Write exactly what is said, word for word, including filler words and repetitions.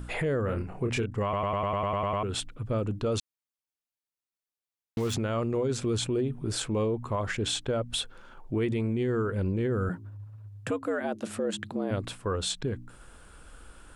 heron, which had dropped about a dozen, was now noiselessly, with slow, cautious steps, wading nearer and nearer. Took her at the first glance for a stick.